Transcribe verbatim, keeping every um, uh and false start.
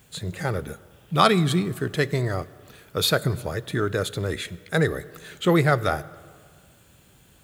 It's in Canada. Not easy if you're taking a, a second flight to your destination. Anyway, so we have that.